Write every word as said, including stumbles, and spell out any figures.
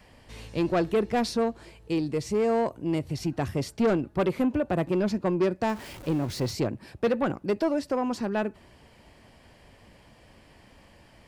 En cualquier caso, el deseo necesita gestión, por ejemplo, para que no se convierta en obsesión. Pero bueno, de todo esto vamos a hablar